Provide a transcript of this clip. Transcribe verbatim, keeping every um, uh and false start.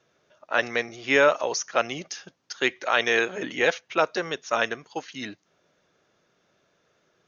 Ein Menhir aus Granit trägt eine Reliefplatte mit seinem Profil.